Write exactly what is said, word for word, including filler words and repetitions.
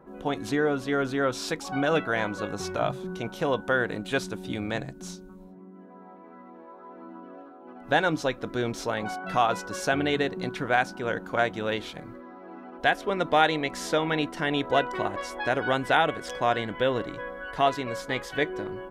zero point zero zero zero six milligrams of the stuff can kill a bird in just a few minutes. Venoms like the boomslings cause disseminated intravascular coagulation. That's when the body makes so many tiny blood clots that it runs out of its clotting ability, causing the snake's victim,